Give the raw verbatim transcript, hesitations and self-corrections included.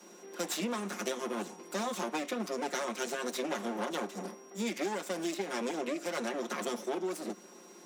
他急忙打电话报警，刚好被正准备赶往他家的警长和王教授听到。一直在犯罪现场没有离开的男主打算活捉自己。